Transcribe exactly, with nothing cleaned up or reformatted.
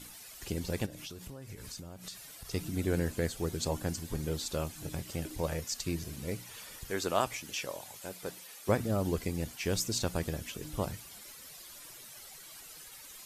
games I can actually play here. It's not taking me to an interface where there's all kinds of Windows stuff that I can't play. It's teasing me. There's an option to show all of that, but right now I'm looking at just the stuff I can actually play.